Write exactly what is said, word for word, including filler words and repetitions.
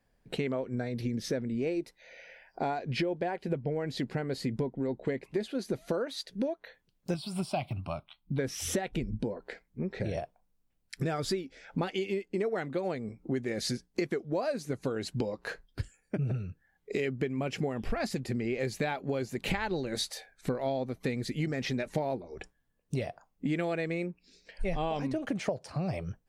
Came out in nineteen seventy-eight. Uh, Joe, back to the Bourne Supremacy book real quick. This was the first book? This was the second book. The second book. Okay. Yeah. Now, see, my you know where I'm going with this is if it was the first book, mm-hmm. it would have been much more impressive to me, as that was the catalyst for all the things that you mentioned that followed. Yeah. You know what I mean? Yeah. Um, well, I don't control time.